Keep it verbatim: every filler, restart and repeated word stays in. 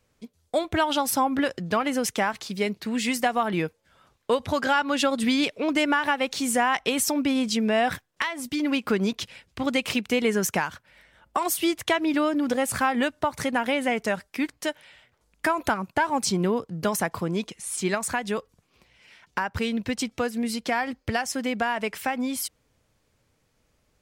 On plonge ensemble dans les Oscars qui viennent tout juste d'avoir lieu. Au programme aujourd'hui, on démarre avec Isa et son billet d'humeur has-been ou iconique pour décrypter les Oscars. Ensuite, Camilo nous dressera le portrait d'un réalisateur culte, Quentin Tarantino, dans sa chronique Silence Radio. Après une petite pause musicale, place au débat avec Fanny